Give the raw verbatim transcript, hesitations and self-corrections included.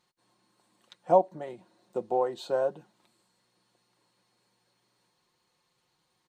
"Help me," the boy said.